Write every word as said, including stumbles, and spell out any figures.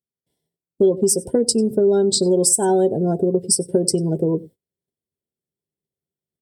a little piece of protein for lunch, a little salad, and like a little piece of protein, like a little